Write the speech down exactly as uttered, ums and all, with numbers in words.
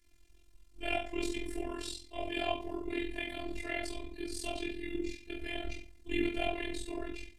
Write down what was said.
That twisting force of the outboard weight hanging on the transom is such a huge advantage. Leave it that way in storage.